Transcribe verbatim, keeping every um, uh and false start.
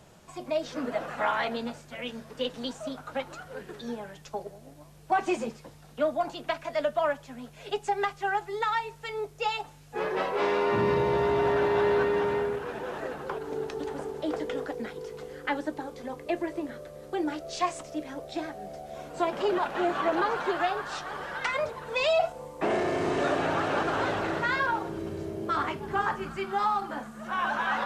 Resignation with a Prime Minister in deadly secret? Ear at all? What is it? You're wanted back at the laboratory. It's a matter of life and death. It was eight o'clock at night. I was about to lock everything up when my chastity belt jammed. So I came up here for a monkey wrench, and this! Ow! My God, it's enormous!